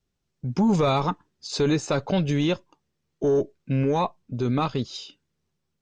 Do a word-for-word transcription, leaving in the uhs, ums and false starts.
Bouvard se laissa conduire au mois de Marie.